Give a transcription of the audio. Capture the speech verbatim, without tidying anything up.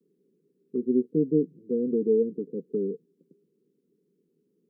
If it is too big, then they don't want to capture it.